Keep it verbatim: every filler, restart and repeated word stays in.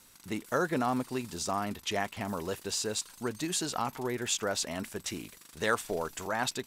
The ergonomically designed jackhammer lift assist reduces operator stress and fatigue, therefore drastically